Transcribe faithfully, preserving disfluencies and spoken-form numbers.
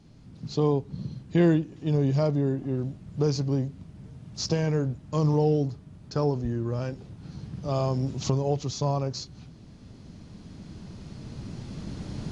So here, you know, you have your, your basically standard unrolled teleview, right, um, from the ultrasonics.